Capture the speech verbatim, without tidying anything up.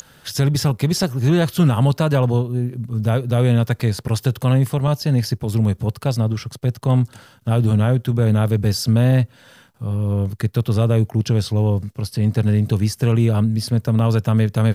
Chceli by sa, keby sa ľudia chcú namotať, alebo dajú, dajú aj na také sprostredkované informácie, nech si pozrú môj podcast Na dušok s Petkom, nájdu ho na YouTube, aj na webe es em e. Keď toto zadajú kľúčové slovo, proste internet im to vystrelí a my sme tam naozaj, tam je, tam je